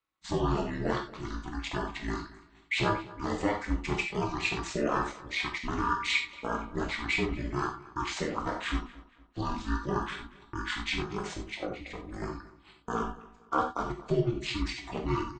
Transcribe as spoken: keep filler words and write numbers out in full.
very unlikely, but it's going to be. So your vacuum test over say five or six minutes, and once you're sending that, it's fine, that should leave the equation. It should send that false positive line. And, and the problem seems to come in